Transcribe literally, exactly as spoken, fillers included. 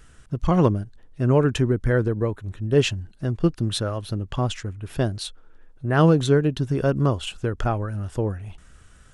The Parliament, in order to repair their broken condition and put themselves in a posture of defense, now exerted to the utmost their power and authority.